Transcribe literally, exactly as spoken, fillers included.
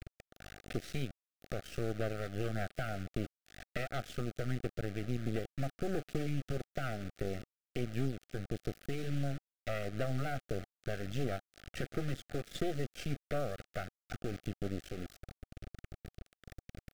che sì, posso dare ragione a tanti, è assolutamente prevedibile, ma quello che è importante e giusto in questo film è da un lato la regia, cioè come Scorsese ci porta a quel tipo di soluzione.